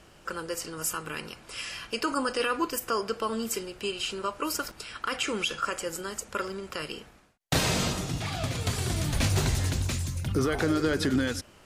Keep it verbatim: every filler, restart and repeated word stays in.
законодательного собрания. Итогом этой работы стал дополнительный перечень вопросов, о чем же хотят знать парламентарии. Законодательное